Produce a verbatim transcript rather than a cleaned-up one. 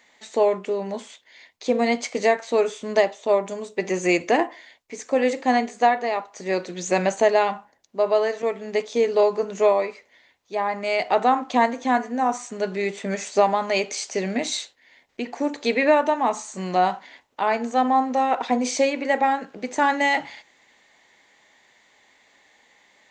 sorduğumuz, kim öne çıkacak sorusunu da hep sorduğumuz bir diziydi. Psikolojik analizler de yaptırıyordu bize. Mesela babaları rolündeki Logan Roy. Yani adam kendi kendini aslında büyütmüş, zamanla yetiştirmiş. Bir kurt gibi bir adam aslında. Aynı zamanda hani şeyi bile ben bir tane